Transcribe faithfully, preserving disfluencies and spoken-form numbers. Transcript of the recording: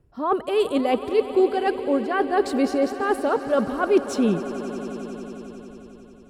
हम एहि इलेक्ट्रिक कुकरक ऊर्जा दक्ष विशेषतासँ प्रभावित छी।